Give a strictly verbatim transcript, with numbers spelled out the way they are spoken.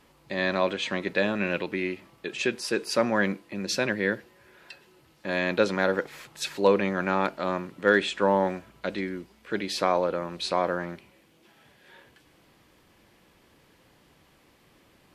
and I'll just shrink it down, and it'll be, it should sit somewhere in, in the center here, and it doesn't matter if it's floating or not. Um, very strong. I do pretty solid um, soldering.